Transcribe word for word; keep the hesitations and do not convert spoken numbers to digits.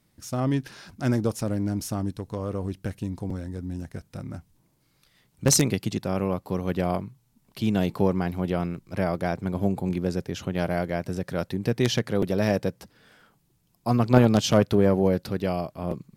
számít. Ennek dacára én nem számítok arra, hogy Peking komoly engedményeket tenne. Beszéljünk egy kicsit arról akkor, hogy a kínai kormány hogyan reagált, meg a hongkongi vezetés hogyan reagált ezekre a tüntetésekre. Ugye lehetett, annak nagyon nagy sajtója volt, hogy a, a